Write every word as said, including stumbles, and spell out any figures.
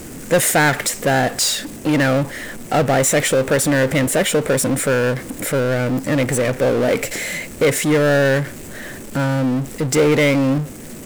the fact that, you know, a bisexual person or a pansexual person, for for um, an example, like if you're um, dating